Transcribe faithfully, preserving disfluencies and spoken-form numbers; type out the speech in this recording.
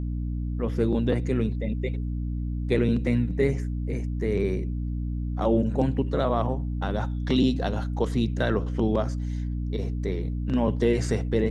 Lo segundo es que lo intentes, que lo intentes, este, aún con tu trabajo, hagas clic, hagas cositas, lo subas, este, no te desesperes